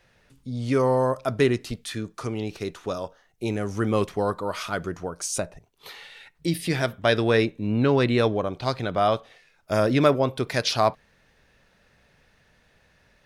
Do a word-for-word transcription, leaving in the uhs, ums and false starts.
your ability to communicate well in a remote work or hybrid work setting. If you have, by the way, no idea what I'm talking about, uh, you might want to catch up